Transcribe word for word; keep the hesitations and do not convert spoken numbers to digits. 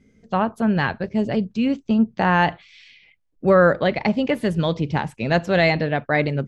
thoughts on that, because I do think that we're like, I think it says multitasking. That's what I ended up writing the